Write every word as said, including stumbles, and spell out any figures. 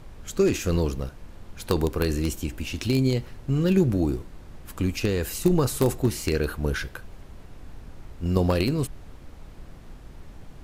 Что еще нужно, чтобы произвести впечатление на любую, включая всю массовку серых мышек? Но Марину